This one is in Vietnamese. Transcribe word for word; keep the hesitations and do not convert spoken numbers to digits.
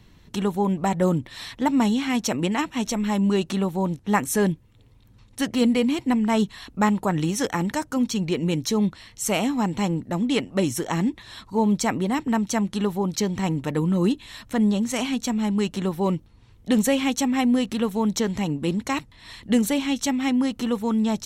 ki lô vôn Ba Đồn, lắp máy hai trạm biến áp hai trăm hai mươi ki lô vôn Lạng Sơn. Dự kiến đến hết năm nay, Ban Quản lý Dự án các công trình điện miền Trung sẽ hoàn thành đóng điện bảy dự án, gồm trạm biến áp năm trăm ki lô vôn Trơn Thành và Đấu Nối, phần nhánh rẽ hai trăm hai mươi ki lô vôn, đường dây hai trăm hai mươi ki lô vôn Trơn Thành Bến Cát, đường dây hai trăm hai mươi ki lô vôn Nha